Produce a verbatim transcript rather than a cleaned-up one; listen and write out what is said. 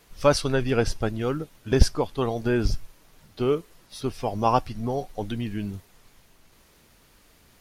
Face au navire espagnol, l'escorte hollandaise de se forma rapidement en demi-lune.